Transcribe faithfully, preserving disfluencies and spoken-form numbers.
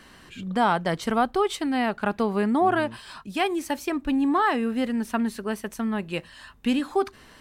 Да, да, червоточины, кротовые норы. Mm-hmm. Я не совсем понимаю, и уверена, со мной согласятся многие, переход